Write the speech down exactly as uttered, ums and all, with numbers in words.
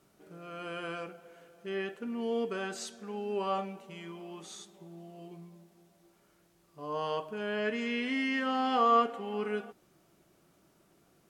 Per et nubes pluantius tum, aperiatur